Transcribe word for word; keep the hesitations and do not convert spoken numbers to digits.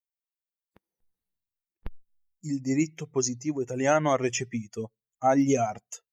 Il diritto positivo italiano ha recepito: agli art.